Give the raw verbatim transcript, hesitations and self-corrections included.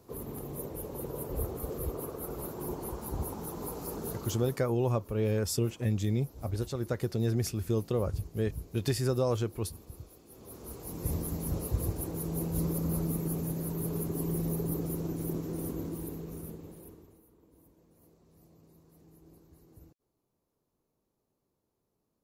Akože veľká úloha pre search engine, aby začali takéto nezmysly filtrovať. Vieš, že ty si zadal, že proste...